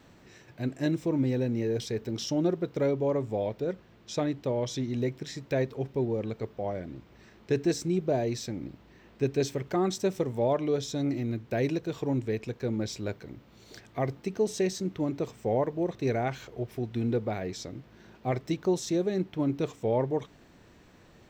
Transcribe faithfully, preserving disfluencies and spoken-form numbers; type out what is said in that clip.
in informele nedersettings sonder betroubare water, sanitasie, elektrisiteit of behoorlike paaie nie. Dit is nie behuising nie. Dit is verkanste verwaarlosing en 'n duidelike grondwetlike mislukking. Artikel sesentwintig waarborg die reg op voldoende behuising. Artikel sewe en twintig waarborg